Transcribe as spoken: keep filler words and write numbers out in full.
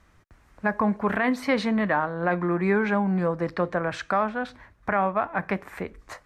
La concurrència general, la gloriosa unió de totes les coses, prova aquest fet.